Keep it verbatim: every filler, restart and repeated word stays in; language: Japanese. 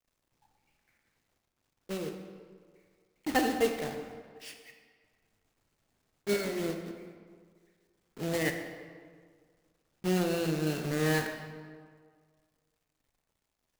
うん。ないか。うんうん。ね。うんうんうんね。